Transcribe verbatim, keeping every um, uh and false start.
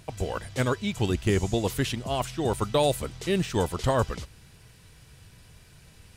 board and are equally capable of fishing offshore for dolphin, inshore for tarpon,